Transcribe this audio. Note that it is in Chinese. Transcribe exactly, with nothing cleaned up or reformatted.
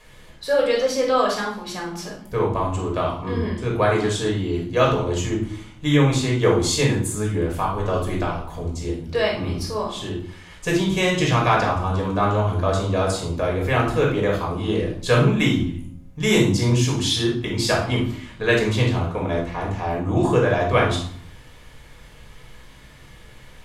所以我觉得这些都有相辅相成，都有帮助到。嗯，嗯这个管理就是也要懂得去利用一些有限的资源，发挥到最大的空间。对，嗯、没错。是在今天这场大讲堂节目当中，很高兴邀请到一个非常特别的行业——整理炼金术师林小印，来到节目现场跟我们来谈谈如何的来断